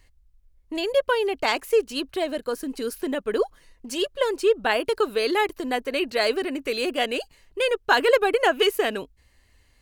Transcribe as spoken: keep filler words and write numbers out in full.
నిండిపోయిన taxi jeep driver కోసం చూస్తున్నప్పుడు, జీప్లోంచి బయటకు వేళ్ళాడుతున్నతనే డ్రైవర్ అని తెలియగానే నేను పగలబడి నవ్వేశాను.